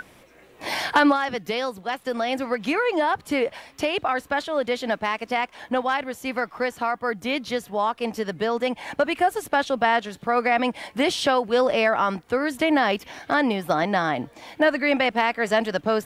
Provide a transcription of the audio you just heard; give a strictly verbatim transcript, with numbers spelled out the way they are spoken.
I'm live at Dale's Weston Lanes, where we're gearing up to tape our special edition of Pack Attack. Now, wide receiver Chris Harper did just walk into the building, but because of Special Badgers programming, this show will air on Thursday night on Newsline nine. Now, the Green Bay Packers enter the post